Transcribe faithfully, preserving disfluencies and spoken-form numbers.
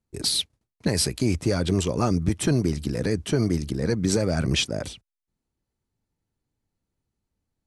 Neyse ki ihtiyacımız olan bütün bilgileri, tüm bilgileri bize vermişler.